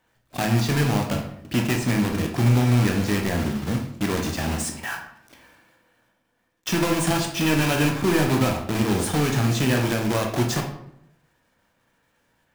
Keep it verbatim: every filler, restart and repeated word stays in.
관심을 모았던 비티에스 멤버들의 군복 연주에 대한 논의는 이루어지지 않았습니다. 출범 사십 주년을 맞은 프로야구가 오늘 오후 서울 잠실야구장과 고척